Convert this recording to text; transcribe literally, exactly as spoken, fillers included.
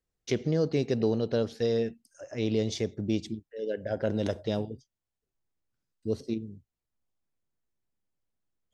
Ship नहीं होती है कि दोनों तरफ से एलियन शिप बीच में से गड्ढा करने लगते हैं वो वो सीन।